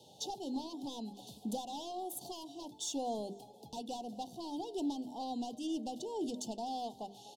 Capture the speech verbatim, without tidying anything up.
شب ما هم دراز خواهد شد، اگر به خانه من آمدی به جای چراغ.